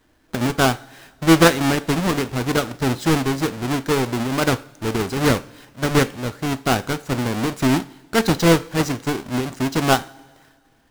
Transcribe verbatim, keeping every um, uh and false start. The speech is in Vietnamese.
tại nước ta. Vì vậy, máy tính hoặc điện thoại di động thường xuyên đối diện với nguy cơ bị nhiễm mã độc là điều dễ hiểu, đặc biệt là khi tải các phần mềm miễn phí, các trò chơi hay dịch vụ miễn phí trên mạng.